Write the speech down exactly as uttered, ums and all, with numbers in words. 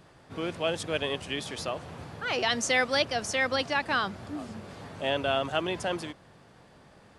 Booth, why don't you go ahead and introduce yourself? Hi, I'm Sarah Blake of Sarah Blake dot com. And um, how many times have you